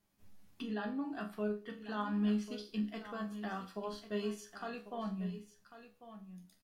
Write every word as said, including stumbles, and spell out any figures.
Die Landung erfolgte planmäßig in Edwards Air Force Base, Kalifornien.